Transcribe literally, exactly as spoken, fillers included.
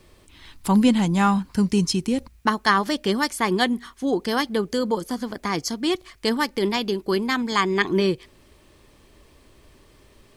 Phóng viên Hà Nho thông tin chi tiết. Báo cáo về kế hoạch giải ngân, vụ kế hoạch đầu tư Bộ Giao thông Vận tải cho biết kế hoạch từ nay đến cuối năm là nặng nề.